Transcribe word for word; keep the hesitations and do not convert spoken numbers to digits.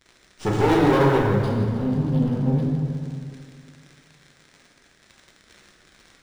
Se puede llevar de aquí.